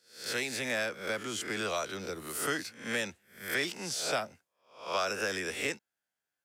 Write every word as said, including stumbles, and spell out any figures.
Så en ting er, hvad blev spillet i radioen, da du blev født, men hvilken sang var det, der ledte hen